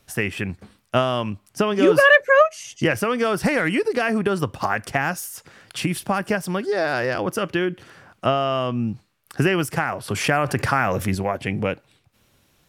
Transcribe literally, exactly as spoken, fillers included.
station. Um, someone goes, you got approached? Yeah, someone goes, hey, are you the guy who does the podcasts, Chiefs podcast? I'm like, yeah, yeah. What's up, dude? Um, his name was Kyle, so shout out to Kyle if he's watching. But